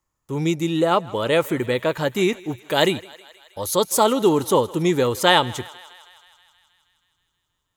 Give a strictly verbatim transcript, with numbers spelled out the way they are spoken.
तुमी दिल्ल्या बऱ्या फीडबॅकाखातीर उपकारी. असोच चालू दवरचो तुमी वेवसाय आमचे